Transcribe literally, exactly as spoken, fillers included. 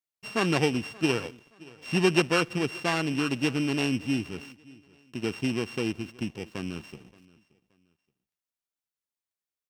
from the Holy Spirit. You will give birth to a son, and you're to give him the name Jesus, because he will save his people from their sins.